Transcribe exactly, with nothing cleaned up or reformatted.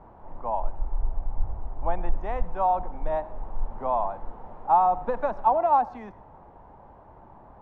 God. When the dead dog met God. Uh, but first, I want to ask you